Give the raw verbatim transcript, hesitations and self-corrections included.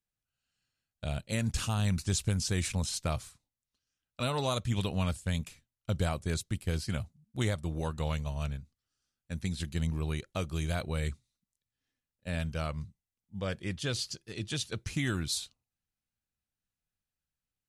uh, end times dispensationalist stuff. And I know a lot of people don't want to think about this because, you know, we have the war going on and, and things are getting really ugly that way. And, um, but it just, it just appears